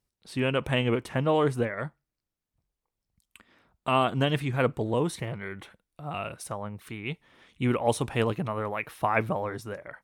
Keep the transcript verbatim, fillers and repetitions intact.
So you end up paying about ten dollars there. Uh, and then if you had a below standard uh, selling fee, you would also pay like another like five dollars there.